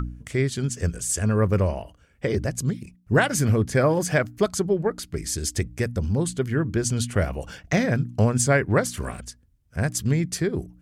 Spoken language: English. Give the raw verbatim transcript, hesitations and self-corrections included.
Occasions in the center of it all. Hey, that's me. Radisson Hotels have flexible workspaces to get the most of your business travel and on-site restaurants. That's me, too.